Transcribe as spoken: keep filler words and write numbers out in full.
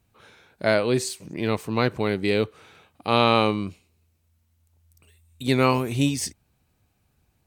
at least, you know, from my point of view. Um, you know, he's